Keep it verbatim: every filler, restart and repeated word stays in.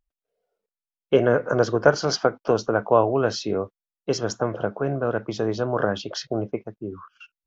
En esgotar-se els factors de la coagulació, és bastant freqüent veure episodis hemorràgics significatius.